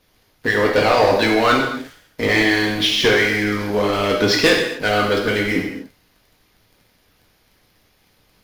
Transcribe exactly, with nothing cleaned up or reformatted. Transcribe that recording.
figure what the hell, I'll do one and show you uh, this kit, um, as many of you